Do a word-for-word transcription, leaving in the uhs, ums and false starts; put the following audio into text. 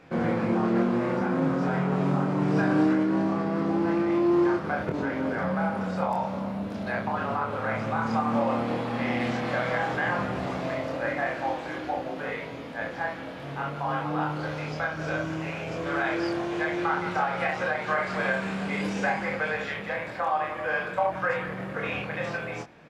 Their final lap of the race last lap on is going out now, which means they head on to what will be their tenth and final lap. So Dean Spencer leads the race. James McIntyre, yesterday's race winner, in second position. James Carney, the top three, pretty equidistantly.